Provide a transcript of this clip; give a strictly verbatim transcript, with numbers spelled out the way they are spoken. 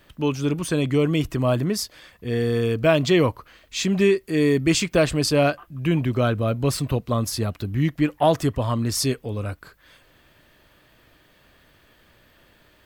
futbolcuları bu sene görme ihtimalimiz e, bence yok. Şimdi e, Beşiktaş mesela dündü galiba basın toplantısı yaptı. Büyük bir altyapı hamlesi olarak